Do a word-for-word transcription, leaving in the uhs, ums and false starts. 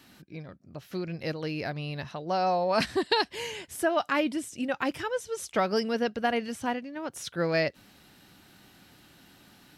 you know, the food in Italy. I mean, hello. So I just, you know, I kind of was struggling with it, but then I decided, you know what, screw it.